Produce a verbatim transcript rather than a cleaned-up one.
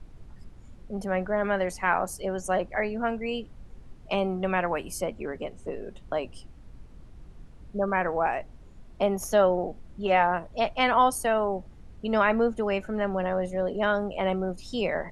into my grandmother's house, it was like, are you hungry? And no matter what you said, you were getting food, like, no matter what. And so, yeah, a and also, you know, I moved away from them when I was really young, and I moved here.